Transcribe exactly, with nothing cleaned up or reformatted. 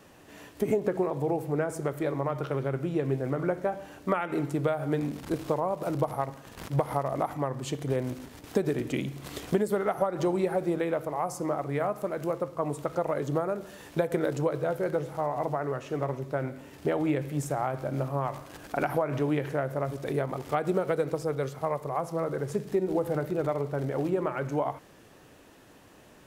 في حين تكون الظروف مناسبة في المناطق الغربية من المملكة مع الانتباه من اضطراب البحر البحر الأحمر بشكل تدريجي. بالنسبة للأحوال الجوية هذه الليلة في العاصمة الرياض فالأجواء تبقى مستقرة إجمالا، لكن الأجواء دافئة، درجة الحرارة أربعة وعشرين درجة مئوية في ساعات النهار. الأحوال الجوية خلال ثلاثة أيام القادمة غدا تصل درجة الحرارة في العاصمة إلى ستة وثلاثين درجة مئوية مع أجواء